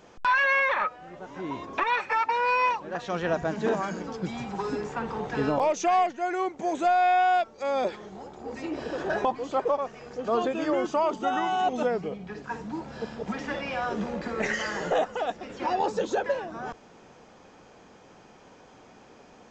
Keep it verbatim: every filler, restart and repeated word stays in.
Elle a changé la peinture. Hein. On change de loom pour Zeb. euh. Non, j'ai dit on change de loom pour Zeb. Vous le savez, hein, donc... Euh, on sait jamais.